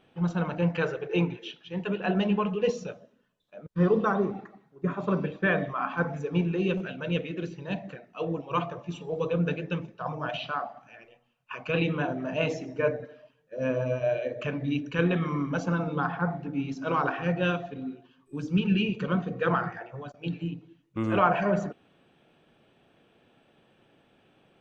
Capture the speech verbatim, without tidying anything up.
مثلا مكان كذا بالانجلش، عشان انت بالالماني برضو لسه هيرد عليك. ودي حصلت بالفعل مع حد زميل ليا في المانيا بيدرس هناك، كان اول ما راح كان في صعوبه جامده جدا في التعامل مع الشعب، يعني حكى لي مقاسي بجد. آه كان بيتكلم مثلا مع حد بيساله على حاجه في ال... وزميل ليه كمان في الجامعه، يعني هو زميل ليه بيساله على حاجه بس